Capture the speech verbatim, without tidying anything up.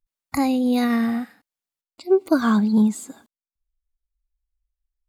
哎呀，真不好意思。